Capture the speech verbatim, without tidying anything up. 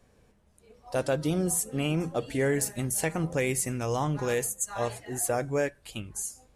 Tatadim's name appears in second place in the long lists of Zague kings.